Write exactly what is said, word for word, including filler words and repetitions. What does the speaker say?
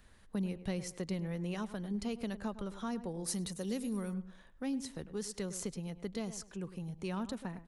When he had placed the dinner in the oven and taken a couple of highballs into the living room, Rainsford was still sitting at the desk looking at the artifact.